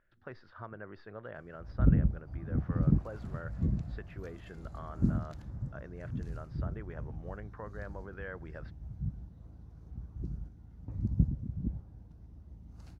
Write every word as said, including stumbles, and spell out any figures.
Place is humming every single day. I mean, on Sunday, I'm going to be there for a klezmer situation on uh, uh, in the afternoon on Sunday. We have a morning program over there. We have